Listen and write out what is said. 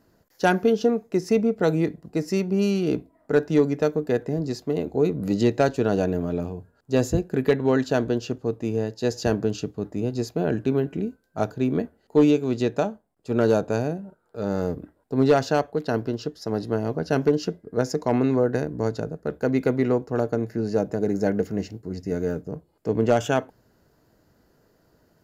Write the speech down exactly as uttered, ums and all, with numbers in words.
Championship किसी भी किसी भी प्रतियोगिता को कहते हैं जिसमें कोई विजेता चुना जाने वाला हो। जैसे क्रिकेट वर्ल्ड चैंपियनशिप होती है, चेस चैंपियनशिप होती है, जिसमें अल्टीमेटली आखिरी में कोई एक विजेता चुना जाता है। तो मुझे आशा आपको चैंपियनशिप समझ में आया होगा। चैंपियनशिप वैसे कॉमन वर्ड है बहुत ज़्यादा, पर कभी कभी लोग थोड़ा कंफ्यूज जाते हैं अगर एग्जैक्ट डेफिनेशन पूछ दिया गया तो तो मुझे आशा आप